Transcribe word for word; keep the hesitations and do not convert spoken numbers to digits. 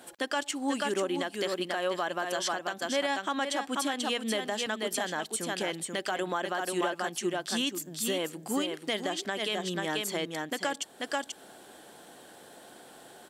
Նկարչուհու յուրօրինակ տեխնիկայով արված աշխատանքները համաչափության և ներդաշնակության արդյունք են։ Նկարում արված յուրաքանչյուր գիծ, ձև, գույն ներդաշնակ է միմյանց հետ։